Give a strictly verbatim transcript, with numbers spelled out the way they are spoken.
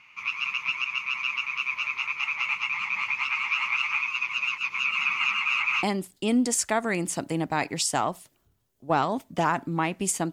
And in discovering something about yourself, well, that might be something